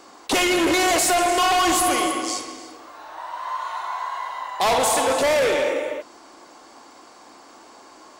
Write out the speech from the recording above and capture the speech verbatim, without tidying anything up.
Can you hear some noise, please? Are we still okay?